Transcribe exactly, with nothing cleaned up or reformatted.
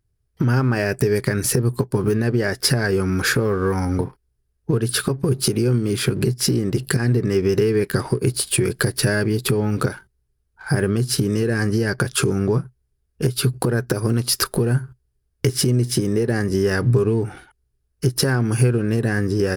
Maama yatebekanisa ebikopo bina bya chai omu mushororongo. Buri kikopo kiri omu maisho g'ekindi kandi nibirebekaho ekicweka kyabyo kyonka. Harimu ekiine erangi ya kacungwa, ekikukurataho nikitukura, ekindi kiine erangi ya bururu, ekyaha muheru n'erangi ya